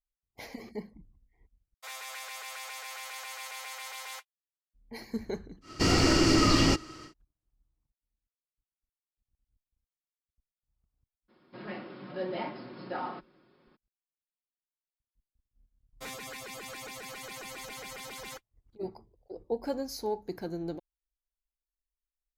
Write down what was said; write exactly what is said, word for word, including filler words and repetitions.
The next stop. Yok, o o kadın soğuk bir kadındı.